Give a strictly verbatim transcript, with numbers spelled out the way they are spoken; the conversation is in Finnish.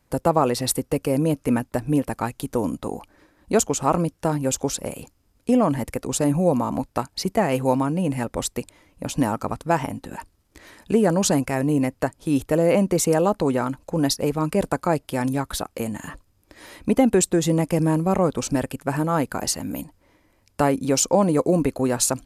tavallisesti tekee miettimättä, miltä kaikki tuntuu. Joskus harmittaa, joskus ei. Ilon hetket usein huomaa, mutta sitä ei huomaa niin helposti, jos ne alkavat vähentyä. Liian usein käy niin, että hiihtelee entisiä latujaan, kunnes ei vaan kerta kaikkiaan jaksa enää. Miten pystyisi näkemään varoitusmerkit vähän aikaisemmin? Tai jos on jo umpikujassa,